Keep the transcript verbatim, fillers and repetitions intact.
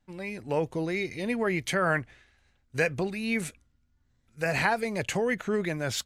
locally, anywhere you turn, that believe that having a Torrey Krug in this